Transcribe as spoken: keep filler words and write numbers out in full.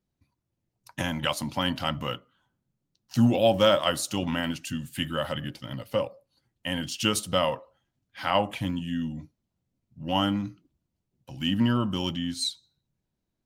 and got some playing time. But through all that, I still managed to figure out how to get to the N F L. And it's just about how can you, one, believe in your abilities,